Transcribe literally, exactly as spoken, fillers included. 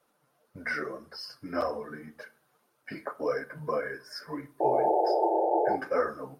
Jones now lead Piquet by three points and Arnoux